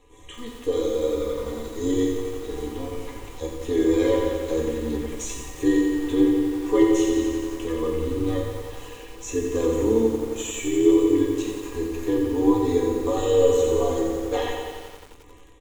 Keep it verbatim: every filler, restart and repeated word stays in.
Twitter et donc A T E R à l'Université de Poitiers. Caroline, c'est à vous sur le titre très beau des Buzz Right Back.